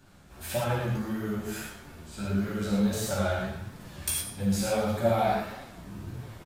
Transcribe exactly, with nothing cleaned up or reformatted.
find a groove so the groove's on this side. And so I've got